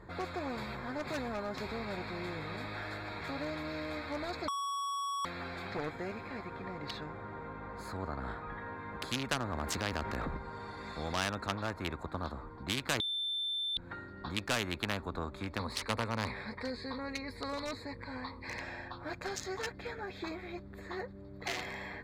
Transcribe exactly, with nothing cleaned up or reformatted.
コトン、あなたに話してどうなるというの？それに、話して到底理解できないでしょ。そうだな。聞いたのが間違いだったよ。お前の考えていることなど理解理解できないことを聞いても仕方がない。私の理想の世界、私だけの秘密。